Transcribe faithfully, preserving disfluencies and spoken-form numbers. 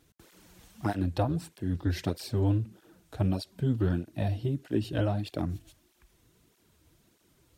Eine Dampfbügelstation kann das Bügeln erheblich erleichtern.